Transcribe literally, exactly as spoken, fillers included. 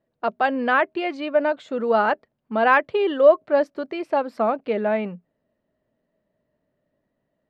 अपन नाट्य जीवनक शुरुआत मराठी लोक प्रस्तुति सभसँ कयलनि।